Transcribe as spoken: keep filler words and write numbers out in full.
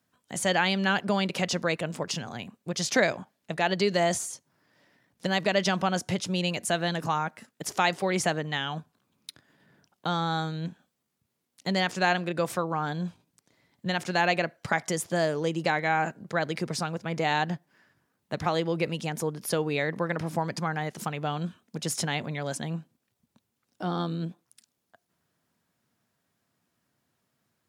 I said, I am not going to catch a break, unfortunately, which is true. I've got to do this. Then I've got to jump on a pitch meeting at seven o'clock. It's five forty-seven now. Um, and then after that, I'm going to go for a run. And then after that, I got to practice the Lady Gaga, Bradley Cooper song with my dad. That probably will get me canceled. It's so weird. We're going to perform it tomorrow night at the Funny Bone, which is tonight when you're listening. Um,